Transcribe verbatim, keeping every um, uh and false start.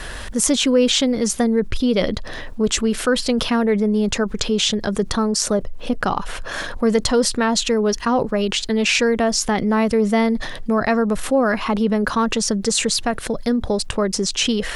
The situation is then repeated, which we first encountered in the interpretation of the tongue slip hiccough, where the Toastmaster was outraged and assured us that neither then nor ever before had he been conscious of disrespectful impulse towards his chief.